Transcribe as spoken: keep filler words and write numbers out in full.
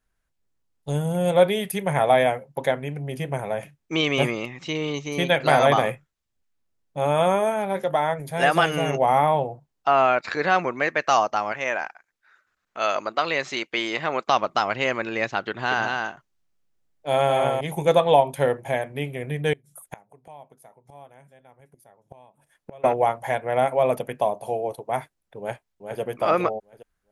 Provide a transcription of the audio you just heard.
เออแล้วนี่ที่มหาลัยอ่ะโปรแกรมนี้มันมีที่มหาลัยมีมีนะมีที่ที่ที่ไหนมหาลัยไหนลาดกระบังอ๋อลาดกระบังใช่แล้วมันใช่ใช่ว้าวเอ่อคือถ้าหมุดไม่ไปต่อต่างประเทศอ่ะเออมันต้องเรียนสี่ปีถ้าหมุดต่อต่างประเทศมันเรียนสามจุดห้าจุดห้าเอ่องี้คุณก็ต้อง long term planning อย่างนิดนึงถามคุณพ่อปรึกษาคุณพ่อนะแนะนำให้ปรึกษาคุณพ่อว่าเราวางแผนไว้แล้วว่าเราจะไปต่อโทถูกปะถูกไหมถูกไหมจะไปต่อโทเออ